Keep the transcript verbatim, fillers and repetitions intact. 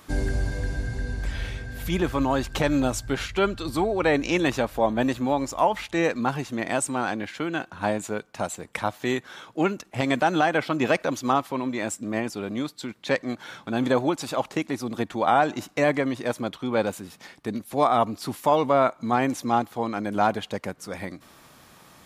Viele von euch kennen das bestimmt so oder in ähnlicher Form. Wenn ich morgens aufstehe, mache ich mir erstmal eine schöne heiße Tasse Kaffee und hänge dann leider schon direkt am Smartphone, um die ersten Mails oder News zu checken. Und dann wiederholt sich auch täglich so ein Ritual. Ich ärgere mich erstmal drüber, dass ich den Vorabend zu faul war, mein Smartphone an den Ladestecker zu hängen.